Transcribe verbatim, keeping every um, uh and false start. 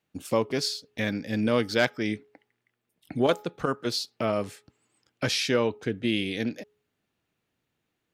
and focus and, and know exactly what the purpose of a show could be. And